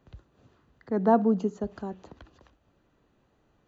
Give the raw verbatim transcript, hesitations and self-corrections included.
когда будет закат